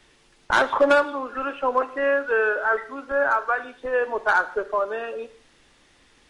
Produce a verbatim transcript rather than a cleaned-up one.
عرض کنم به حضور شما که از روز اولی که متاسفانه این